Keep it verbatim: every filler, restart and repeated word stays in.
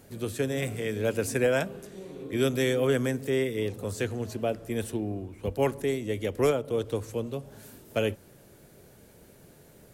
Instituciones eh, de la tercera edad y donde obviamente el Consejo Municipal tiene su, su aporte, ya que aprueba todos estos fondos para